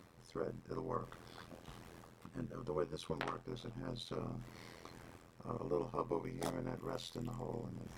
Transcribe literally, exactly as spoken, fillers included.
thread, it'll work. And the way this one works is it has uh, a little hub over here, and it rests in the hole, and it